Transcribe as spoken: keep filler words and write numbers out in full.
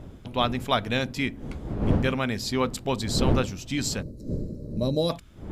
autuado em flagrante e permaneceu à disposição da justiça. Uma moto